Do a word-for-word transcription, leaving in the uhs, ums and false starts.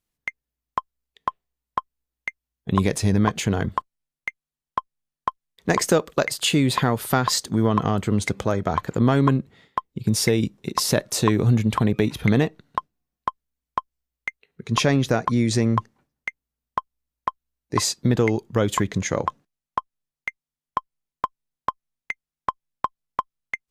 And you get to hear the metronome. Next up, let's choose how fast we want our drums to play back. At the moment, you can see it's set to one hundred twenty beats per minute. We can change that using this middle rotary control.